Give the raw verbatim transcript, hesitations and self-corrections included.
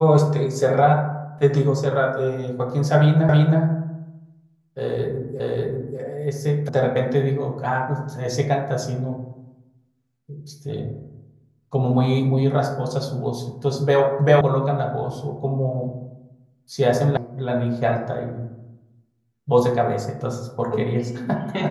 este, Serrat, te digo Serrat, eh, Joaquín Sabina, Sabina eh, eh, ese, de repente digo, ah, pues ese canta así, ¿no? Este, como muy, muy rasposa su voz. Entonces veo, veo, colocan la voz o como si hacen la, la ninja alta y voz de cabeza y todas esas porquerías.